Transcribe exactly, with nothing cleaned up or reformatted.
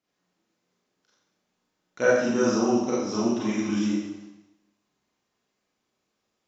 как тебя зовут как зовут твоих друзей